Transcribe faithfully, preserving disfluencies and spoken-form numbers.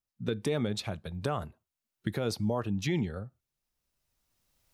the damage had been done, because Martin Junior